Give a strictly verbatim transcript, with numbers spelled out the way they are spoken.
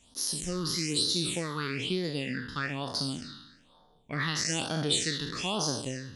Suppose he is too far away to hear them, replied Altamont, or has not understood the cause of them.